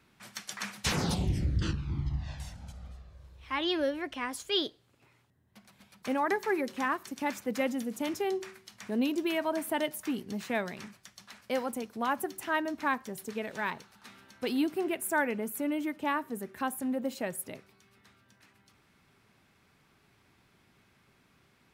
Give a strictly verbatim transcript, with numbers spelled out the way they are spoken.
How do you move your calf's feet? In order for your calf to catch the judge's attention, you'll need to be able to set its feet in the show ring. It will take lots of time and practice to get it right, but you can get started as soon as your calf is accustomed to the show stick.